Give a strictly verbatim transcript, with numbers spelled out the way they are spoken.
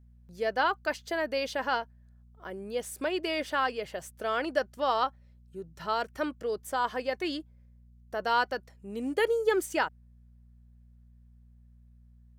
यदा कश्चन देशः अन्यस्मै देशाय शस्त्राणि दत्त्वा युद्धार्थं प्रोत्साहयति तदा तत् निन्दनीयं स्यात्।